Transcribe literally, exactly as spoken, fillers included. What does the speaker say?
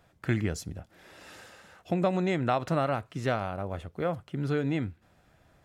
글귀였습니다. 홍당무님, 나부터 나를 아끼자라고 하셨고요. 김소연님,